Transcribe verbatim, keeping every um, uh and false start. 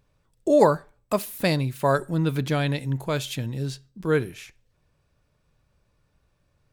or a fanny fart when the vagina in question is British.